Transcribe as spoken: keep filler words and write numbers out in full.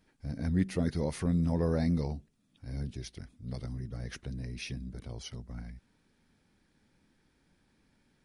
Uh, and we try to offer another angle, uh, just uh, not only by explanation, but also by